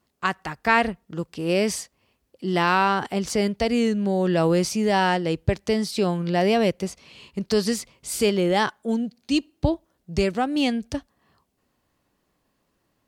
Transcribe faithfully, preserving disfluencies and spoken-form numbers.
atacar lo que es la, el sedentarismo, la obesidad, la hipertensión, la diabetes, entonces se le da un tipo de herramienta